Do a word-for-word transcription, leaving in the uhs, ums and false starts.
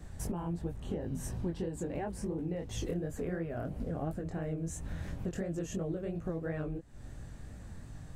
moms with kids, which is an absolute niche in this area. You know, oftentimes the transitional living program